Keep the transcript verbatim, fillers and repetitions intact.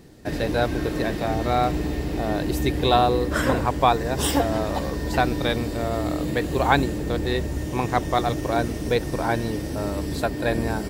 Saya mengikuti acara uh, Istiqlal menghafal ya uh, pesantren uh, Bait Qur'ani, atau di menghafal Al-Quran Bait Qur'ani uh, pesantrennya